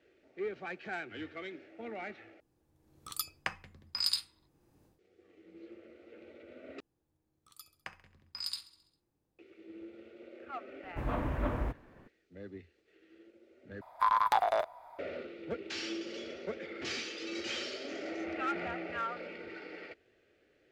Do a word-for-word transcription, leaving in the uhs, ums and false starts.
If I can. Are you coming? All right. Contact. Maybe. Maybe. What? What? Stop that now.